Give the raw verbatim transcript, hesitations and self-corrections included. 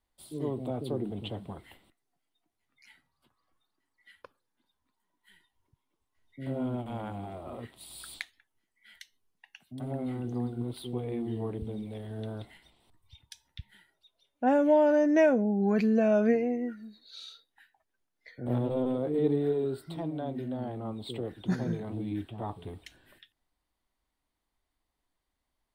So that's already been checkmarked. Uh, let's, uh, going this way, we've already been there. I wanna know what love is. Uh, it is ten ninety-nine on the strip, depending on who you talk to.